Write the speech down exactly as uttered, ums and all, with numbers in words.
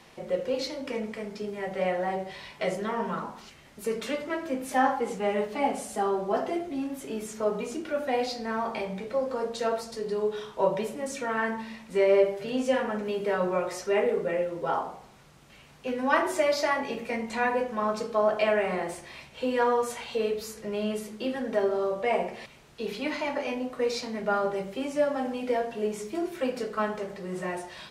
The patient can continue their life as normal. The treatment itself is very fast, so what that means is for busy professional and people got jobs to do or business run, the PhysioMagneto works very very well. In one session it can target multiple areas: heels, hips, knees, even the lower back. If you have any question about the PhysioMagneto, please feel free to contact with us.